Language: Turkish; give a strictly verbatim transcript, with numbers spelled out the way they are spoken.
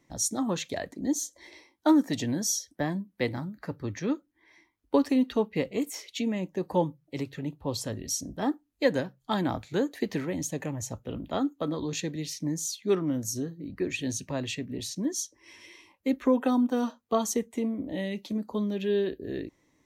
Aslında hoş geldiniz. Anlatıcınız ben Benan Kapucu. botanitopya at gmail nokta com elektronik posta adresinden ya da aynı adlı Twitter ve Instagram hesaplarımdan bana ulaşabilirsiniz. Yorumlarınızı, görüşlerinizi paylaşabilirsiniz. E, programda bahsettiğim e, kimi konuları e,